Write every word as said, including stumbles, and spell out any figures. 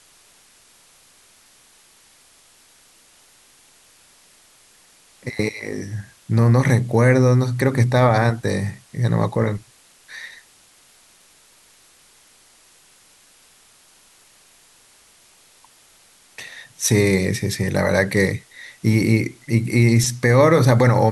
Eh, no, no recuerdo, no, creo que estaba antes, ya no me acuerdo. Sí, sí, sí, la verdad que... Y, y, y, y es peor, o sea, bueno,